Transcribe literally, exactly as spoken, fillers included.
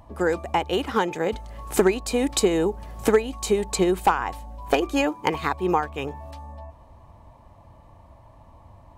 group at eight hundred, three two two, three two two five. Thank you and happy marking.